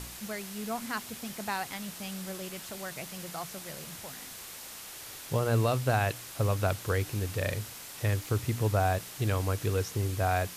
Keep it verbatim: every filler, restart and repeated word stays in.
where you don't have to think about anything related to work, I think is also really important. Well, and I love that. I love that break in the day. And for people that, you know, might be listening that